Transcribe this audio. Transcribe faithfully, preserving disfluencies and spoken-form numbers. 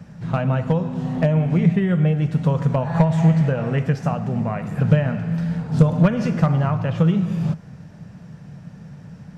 Hi Michael, and we're here mainly to talk about Crossroot, the latest album by the band. So when is it coming out actually?